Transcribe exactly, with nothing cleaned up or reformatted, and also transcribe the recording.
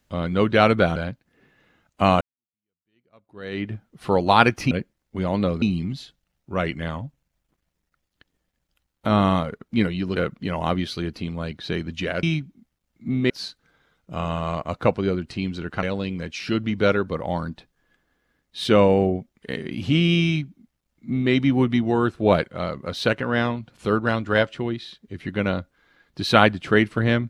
Uh, no doubt about it. Uh, big upgrade for a lot of teams. We all know teams right now. Uh, you know, you look at, you know, obviously a team like, say, the Jets. He makes uh, a couple of the other teams that are kind of failing that should be better but aren't. So he maybe would be worth, what, uh, a second round, third round draft choice if you're going to decide to trade for him.